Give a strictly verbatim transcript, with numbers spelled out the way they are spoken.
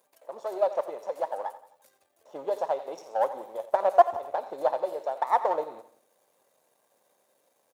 咁所以咧就變成七月一號啦。條約就係你情我願嘅，但係不平等條約係乜嘢？就係打到你唔